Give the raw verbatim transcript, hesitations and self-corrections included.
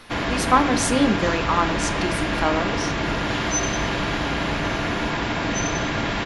These farmers seem very honest, decent fellows.